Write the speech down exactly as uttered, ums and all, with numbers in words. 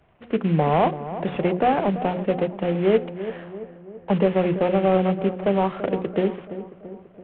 Mal beschrieben und dann sehr detailliert. Und ja sowieso noch eine Notizen machen über das.